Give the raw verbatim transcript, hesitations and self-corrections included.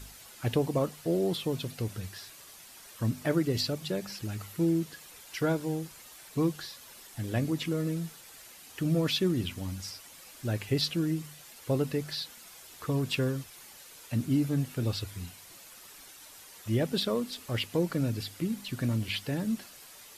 I talk about all sorts of topics, from everyday subjects like food, travel, books, and language learning, to more serious ones like history, politics, culture, and even philosophy. The episodes are spoken at a speed you can understand